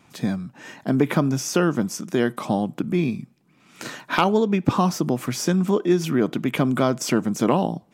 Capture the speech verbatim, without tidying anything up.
him and become the servants that they are called to be. How will it be possible for sinful Israel to become God's servants at all?